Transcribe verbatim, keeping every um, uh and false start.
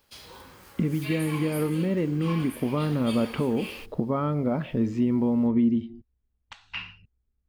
Ebijanjaalo mmere nnungi ku baana abato kubanga ezimba omubiri.